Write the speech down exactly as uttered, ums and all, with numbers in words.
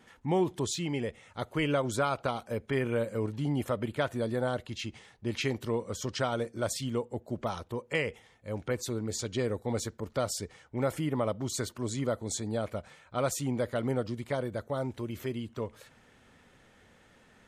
molto simile a quella usata eh, per ordigni fabbricati dagli anarchici del centro sociale L'Asilo Occupato. È, è un pezzo del Messaggero, come se portasse una firma, la busta esplosiva consegnata alla sindaca, almeno a giudicare da quanto riferito